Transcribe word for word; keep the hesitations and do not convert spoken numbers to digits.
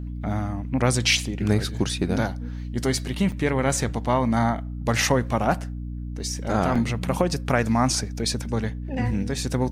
а, ну, раза четыре. На вроде. Экскурсии, да? Да. И то есть, прикинь, в первый раз я попал на большой парад, то есть а. там же проходят прайд-мансы, то есть это были... Да. То есть это был